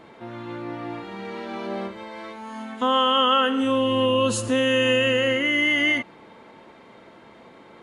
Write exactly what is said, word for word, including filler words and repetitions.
Agnus Dei